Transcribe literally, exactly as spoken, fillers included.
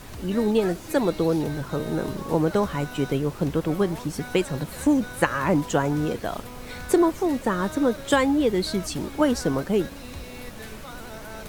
一路念了这么多年的核能，我们都还觉得有很多的问题是非常的复杂和专业的。这么复杂这么专业的事情，为什么可以